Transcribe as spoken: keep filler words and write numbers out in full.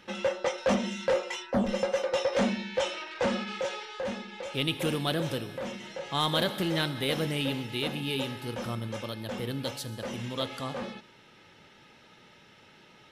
എനിക്കൊരു മരം തരൂ, ആ മരത്തിൽ ഞാൻ ദേവനെയും ദേവിയെയും തീർക്കാമെന്ന് പറഞ്ഞ പെരുന്തച്ഛൻ്റെ പിന്മുറക്കാർ